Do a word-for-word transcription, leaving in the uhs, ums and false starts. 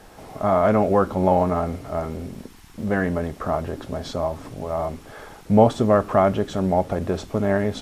Uh, I don't work alone on, on very many projects myself. Um, most of our projects are multidisciplinary.